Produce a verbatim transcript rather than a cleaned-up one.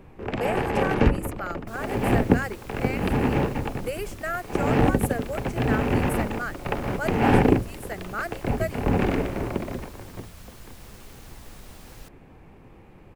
બે હજાર વીસમાં ભારત સરકારે તેણીને દેશના ચોથા સર્વોચ્ચ નાગરિક સન્માન પદ્મશ્રીથી સન્માનિત કરી.